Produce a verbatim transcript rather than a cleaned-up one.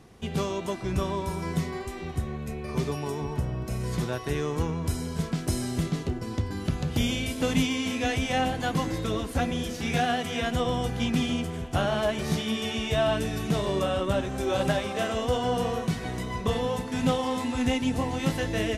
僕の子供を育てよう。一人が嫌な僕と寂しがり屋の君、愛し合うのは悪くはないだろう。僕の胸に頬を寄せて